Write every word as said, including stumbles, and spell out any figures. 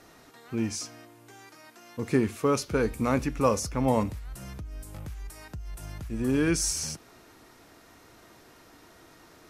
Please. Okay, first pack, ninety plus, come on. It is